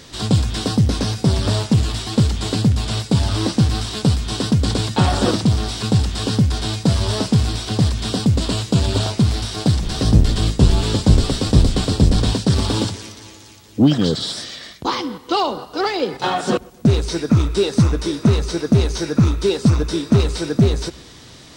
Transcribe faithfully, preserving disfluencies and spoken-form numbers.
Winners. One, two, three. Dance to the beat, dance to the beat, dance to the dance to the beat, dance to the beat, dance to the dance.